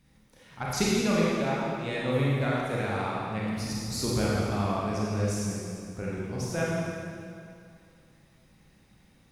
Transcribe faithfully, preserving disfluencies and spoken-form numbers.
A třetí novinka je novinka, která nějakým způsobem rezonuje s prvním hostem.